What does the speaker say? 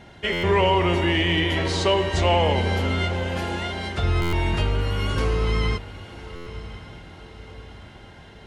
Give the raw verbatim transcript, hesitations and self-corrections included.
He grow to be so tall.